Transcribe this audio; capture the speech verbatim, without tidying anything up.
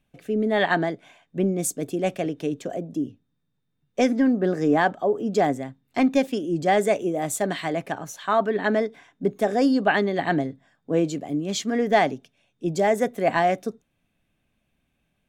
في من العمل بالنسبة لك لكي تؤديه. إذن بالغياب أو إجازة. أنت في إجازة إذا سمح لك أصحاب العمل بالتغيب عن العمل، ويجب أن يشمل ذلك إجازة رعاية الطفل